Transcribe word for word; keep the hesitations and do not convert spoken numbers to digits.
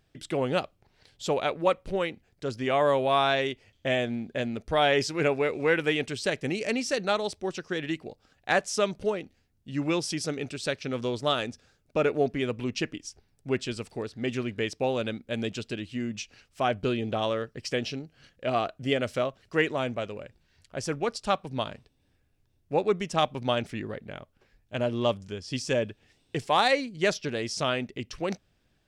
keeps going up. So at what point does the R O I and and the price, you know, where, where do they intersect? And he and he said not all sports are created equal. At some point, you will see some intersection of those lines, but it won't be in the blue chippies, which is, of course, Major League Baseball, and and they just did a huge five billion dollars extension. Uh, the N F L, great line, by the way. I said, what's top of mind? What would be top of mind for you right now? And I loved this. He said, if I yesterday signed a twenty